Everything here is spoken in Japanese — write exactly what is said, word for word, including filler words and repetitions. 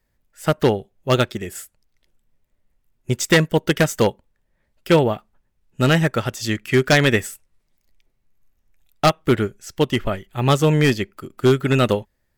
佐藤和垣です。日天ポッドキャスト、今日はななひゃくはちじゅうきゅうかいめです。Apple、Spotify、Amazon Music、Google など